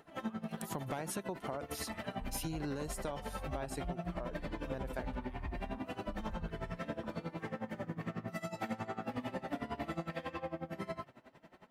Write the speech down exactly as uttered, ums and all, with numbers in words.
For bicycle parts, see list of bicycle part manufacturers.